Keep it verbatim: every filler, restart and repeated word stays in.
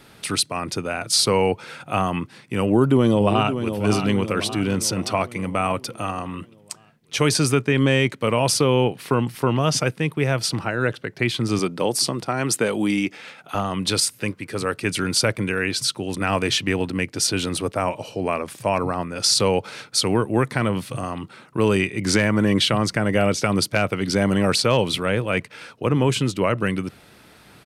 respond to that. So, um, you know, we're doing a lot doing with a visiting lot, with our students and talking about um, choices that they make, but also from from us, I think we have some higher expectations as adults sometimes that we um, just think because our kids are in secondary schools now, they should be able to make decisions without a whole lot of thought around this. So so we're we're kind of um, really examining, Sean's kind of got us down this path of examining ourselves, right? Like, what emotions do I bring to the